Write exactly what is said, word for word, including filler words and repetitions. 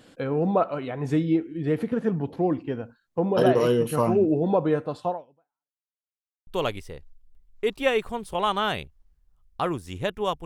هم يعني زي زي فكره البترول كده، هم لا اكتشفوه وهم بيتصارعوا. লাগিছে এতিয়া এইখন চলা নাই আৰু যিহেতু